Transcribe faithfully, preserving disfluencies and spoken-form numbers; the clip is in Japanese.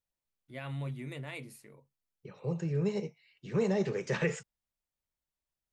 いや、もう夢ないですよ。いや、ほんと夢、夢ないとか言っちゃあれです。